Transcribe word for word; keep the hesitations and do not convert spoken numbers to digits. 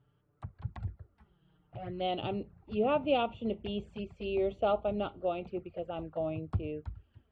And then I'm you have the option to B C C yourself. I'm not going to because I'm going to